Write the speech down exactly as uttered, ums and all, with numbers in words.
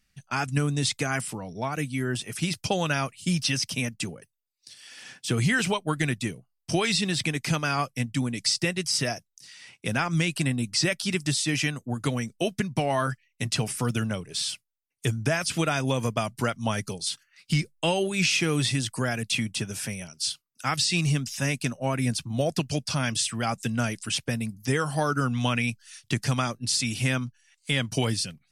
I've known this guy for a lot of years. If he's pulling out, he just can't do it. So here's what we're going to do. Poison is going to come out and do an extended set, and I'm making an executive decision. We're going open bar until further notice. And that's what I love about Bret Michaels. He always shows his gratitude to the fans. I've seen him thank an audience multiple times throughout the night for spending their hard-earned money to come out and see him and Poison.